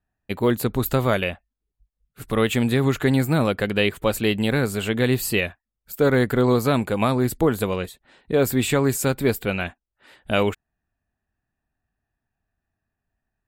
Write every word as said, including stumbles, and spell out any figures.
и кольца пустовали. Впрочем, девушка не знала, когда их в последний раз зажигали все. Старое крыло замка мало использовалось и освещалось соответственно. А уж